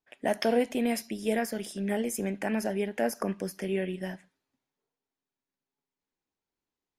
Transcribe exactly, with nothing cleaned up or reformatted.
La torre tiene aspilleras originales y ventanas abiertas con posterioridad.